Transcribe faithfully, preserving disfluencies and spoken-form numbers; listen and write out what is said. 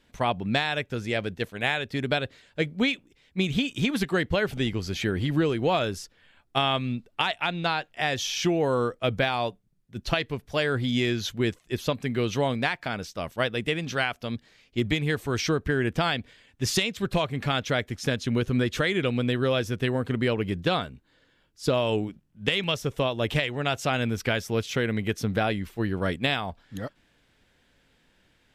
problematic? Does he have a different attitude about it? Like we, I mean, he he was a great player for the Eagles this year. He really was. Um, I, I'm not as sure about the type of player he is with if something goes wrong, that kind of stuff, right? Like they didn't draft him. He had been here for a short period of time. The Saints were talking contract extension with him. They traded him when they realized that they weren't going to be able to get done. So they must have thought like, hey, we're not signing this guy, so let's trade him and get some value for you right now. Yep.